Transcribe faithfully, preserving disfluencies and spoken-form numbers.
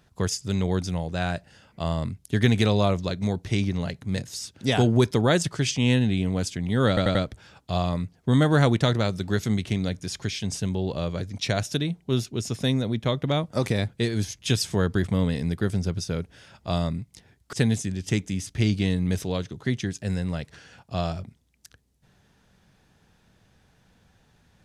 of course, the Nords and all that, um, you're going to get a lot of like more pagan-like myths. Yeah. But with the rise of Christianity in Western Europe, um, remember how we talked about the griffin became like this Christian symbol of, I think, chastity was was the thing that we talked about. Okay. It was just for a brief moment in the Griffins episode. Um, tendency to take these pagan mythological creatures and then like uh,